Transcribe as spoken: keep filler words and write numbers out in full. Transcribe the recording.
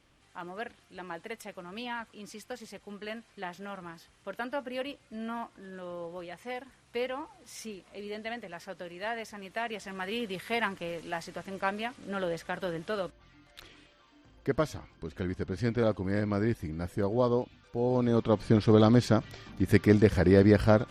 a mover la maltrecha economía, insisto, si se cumplen las normas. Por tanto, a priori no lo voy a hacer, pero si evidentemente las autoridades sanitarias en Madrid dijeran que la situación cambia, no lo descarto del todo. ¿Qué pasa? Pues que el vicepresidente de la Comunidad de Madrid, Ignacio Aguado, pone otra opción sobre la mesa. Dice que él dejaría de viajar